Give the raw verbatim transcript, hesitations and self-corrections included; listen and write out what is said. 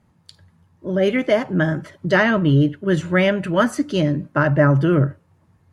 Later that month, Diomed was rammed once again by "Baldur".